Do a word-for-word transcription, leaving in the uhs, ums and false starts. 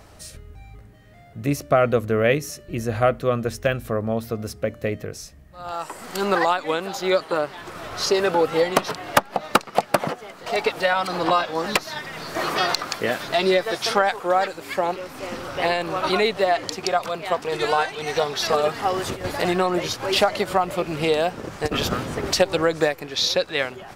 This part of the race is hard to understand for most of the spectators. Uh, in the light ones, you got the centerboard here, and you just kick it down in the light ones. Yeah. And you have the track right at the front, and you need that to get upwind properly in the light when you're going slow. And you normally just chuck your front foot in here and just tip the rig back and just sit there and